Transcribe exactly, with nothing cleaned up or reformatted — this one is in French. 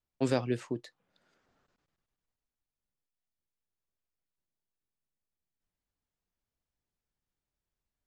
envers le foot?